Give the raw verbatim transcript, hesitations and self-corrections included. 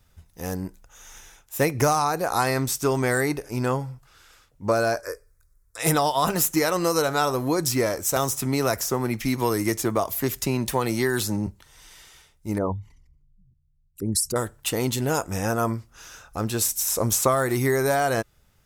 And thank God I am still married, you know, but I, in all honesty, I don't know that I'm out of the woods yet. It sounds to me like so many people that you get to about fifteen, twenty years and, you know, things start changing up, man. I'm, I'm just, I'm sorry to hear that. And